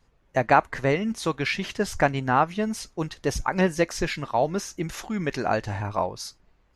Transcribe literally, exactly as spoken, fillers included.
Er gab Quellen zur Geschichte Skandinaviens und des angelsächsischen Raumes im Frühmittelalter heraus.